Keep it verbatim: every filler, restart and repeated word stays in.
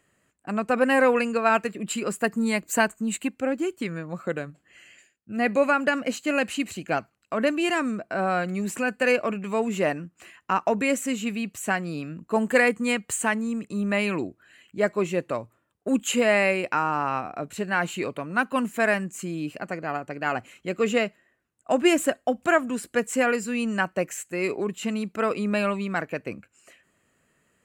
A notabene Rowlingová teď učí ostatní, jak psát knížky pro děti, mimochodem. Nebo vám dám ještě lepší příklad. Odebírám uh, newslettery od dvou žen a obě se živí psaním, konkrétně psaním e-mailů, jakože to učej a přednáší o tom na konferencích a tak dále a tak dále. Jakože obě se opravdu specializují na texty určený pro e-mailový marketing.